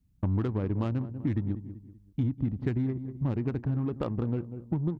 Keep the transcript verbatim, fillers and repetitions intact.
നമ്മുടെ വരുമാനം ഇടിഞ്ഞു. ഈ തിരിച്ചടിയെ മറികടക്കാനുള്ള തന്ത്രങ്ങൾ ഒന്നും